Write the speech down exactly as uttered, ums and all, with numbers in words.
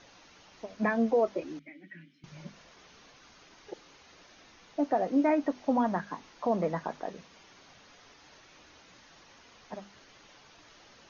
何号店みたいな感じで。だから意外と混まなかった、混んでなかったです。あれ